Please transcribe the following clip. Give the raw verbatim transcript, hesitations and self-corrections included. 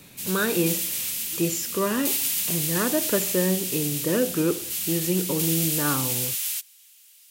Mine is describe another person in the group using only nouns.